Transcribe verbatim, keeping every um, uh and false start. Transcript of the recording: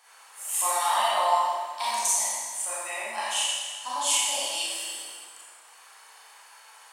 For nine all and ten for very much. How much pain do you feel?